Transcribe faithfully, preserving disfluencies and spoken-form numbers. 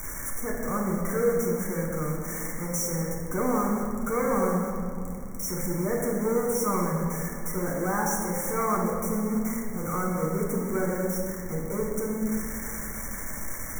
kept on encouraging Ferko and said, "Go on, go on." So he led the wolves on, till at last they fell on the king and on the wicked brothers and ate them